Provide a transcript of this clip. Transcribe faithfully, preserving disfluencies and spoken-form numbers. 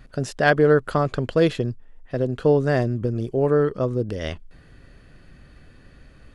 Constabular contemplation had until then been the order of the day.